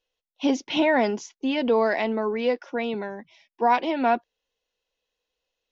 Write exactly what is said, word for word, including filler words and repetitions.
His parents, Theodor and Maria Kramer, brought him up